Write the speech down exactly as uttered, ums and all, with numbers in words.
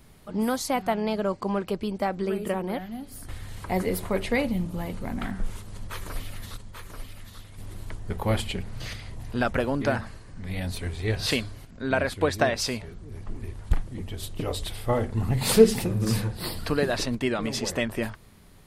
no sea tan negro como el que pinta Blade Runner. As is portrayed in Blade Runner. The question. La pregunta. Yeah, the answer is yes. Sí, la respuesta es sí. You just justified my existence. Tú le das sentido a mi existencia.